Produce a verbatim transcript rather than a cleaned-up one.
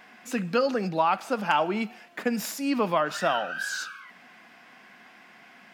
basic building blocks of how we conceive of ourselves.